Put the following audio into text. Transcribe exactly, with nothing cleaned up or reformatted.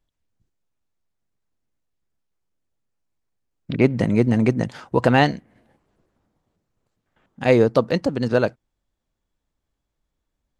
جدا جدا جدا. وكمان ايوه، طب انت بالنسبه لك